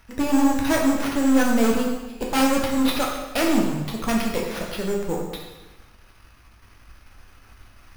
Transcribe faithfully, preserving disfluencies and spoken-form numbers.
It would be an impertinence to the young lady if I were to instruct anyone to contradict such a report.